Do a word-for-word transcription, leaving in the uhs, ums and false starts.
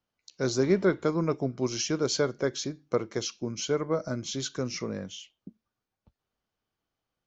Es degué tractar d'una composició de cert èxit perquè es conserva en sis cançoners.